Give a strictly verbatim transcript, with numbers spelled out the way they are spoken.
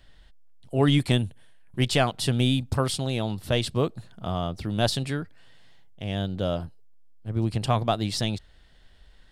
Or you can reach out to me personally on Facebook uh, through Messenger, and uh, maybe we can talk about these things.